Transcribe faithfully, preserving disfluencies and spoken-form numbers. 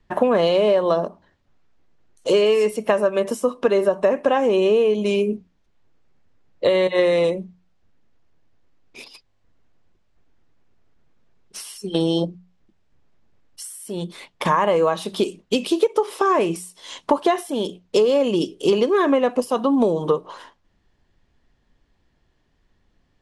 com ela. Esse casamento surpresa até pra ele. É, sim. Sim, cara, eu acho que. E o que que tu faz? Porque assim, ele, ele não é a melhor pessoa do mundo.